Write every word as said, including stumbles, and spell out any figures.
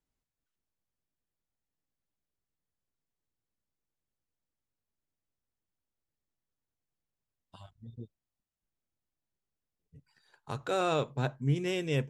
아, 아까 바- 미네네